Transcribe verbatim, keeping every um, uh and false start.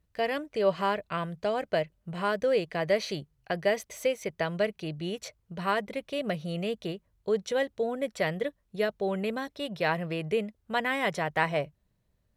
करम त्योहार आमतौर पर भादो एकादशी, अगस्त से सितंबर के बीच भाद्र के महीने के उज्ज्वल पूर्णचंद्र या पूर्णिमा के ग्यारहवें दिन मनाया जाता है।